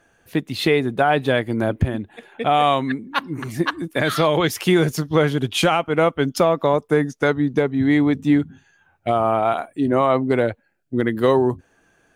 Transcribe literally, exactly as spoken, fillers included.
Fifty Shades of Dijak in that pen. Um, as always, Keela, it's a pleasure to chop it up and talk all things W W E with you. Uh, you know, I'm gonna I'm gonna go